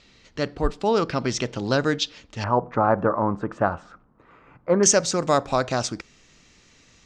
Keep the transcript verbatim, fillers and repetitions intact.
that portfolio companies get to leverage to help drive their own success. In this episode of our podcast, we